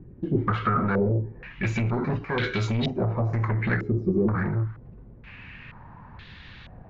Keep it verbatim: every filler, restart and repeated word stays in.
verstanden, ist in Wirklichkeit das Nicht-Erfassen komplexer Zusammenhänge.